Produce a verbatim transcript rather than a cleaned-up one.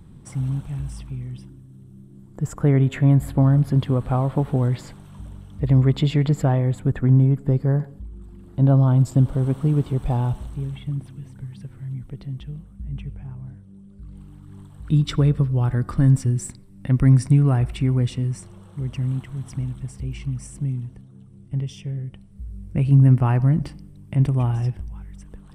Seeing past fears. This clarity transforms into a powerful force that enriches your desires with renewed vigor and aligns them perfectly with your path. The ocean's whispers affirm your potential and your power. Each wave of water cleanses and brings new life to your wishes. Your journey towards manifestation is smooth and assured, making them vibrant and alive.